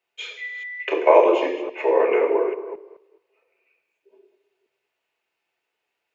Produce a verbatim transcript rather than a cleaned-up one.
Topology for our network.